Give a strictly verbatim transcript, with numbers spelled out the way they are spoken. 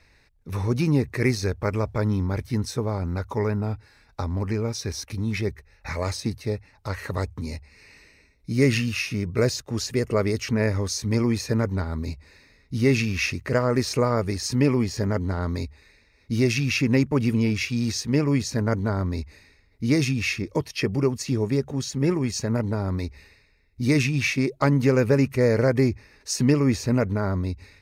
V hodině krize padla paní Martincová na kolena a modlila se z knížek hlasitě a chvatně. Ježíši, blesku světla věčného, smiluj se nad námi. Ježíši, králi slávy, smiluj se nad námi. Ježíši, nejpodivnější, smiluj se nad námi. Ježíši, Otče budoucího věku, smiluj se nad námi. Ježíši, anděle veliké rady, smiluj se nad námi.